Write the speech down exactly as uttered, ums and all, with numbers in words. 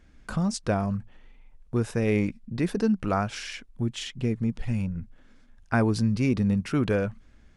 cast down with a diffident blush which gave me pain. I was indeed an intruder,